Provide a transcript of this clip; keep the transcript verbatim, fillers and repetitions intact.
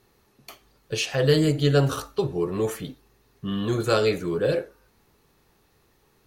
Acḥal ayagi la nxeṭṭeb ur nufi, nnuda idurar.